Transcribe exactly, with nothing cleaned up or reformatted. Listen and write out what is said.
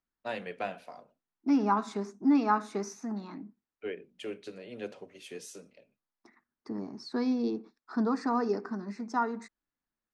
那也没办法了。那也要学，那也要学四年。对，就只能硬着头皮学四年。对，所以很多时候也可能是教育制